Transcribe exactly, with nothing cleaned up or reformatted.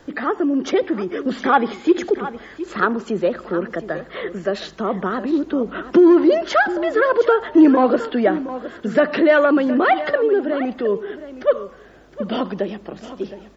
И каза момчето ви, оставих всичкото. Само си взех курката. Защо, бабиното? Половин час без работа не мога стоя. Заклела ме и майка ми на времето. Бог да я прости.